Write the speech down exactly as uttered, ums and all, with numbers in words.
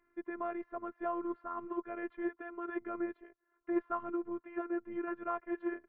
તે મારી સમસ્યાઓનો સામનો કરે છે તે મને ગમે છે. તે સહાનુભૂતિ અને ધીરજ રાખે છે.